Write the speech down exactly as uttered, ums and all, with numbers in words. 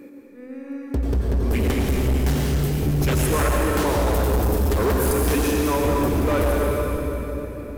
Just like your mom, a representation of life.